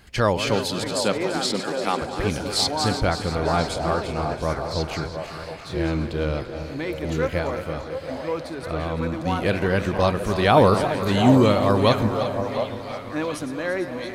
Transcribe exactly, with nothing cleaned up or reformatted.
Charles Schulz's deceptively simple comic Peanuts, its impact on their lives and art and on the broader culture. And uh, we have uh, um, the editor, Andrew Blauner, for the hour. The, you uh, are welcome. And it was a married man.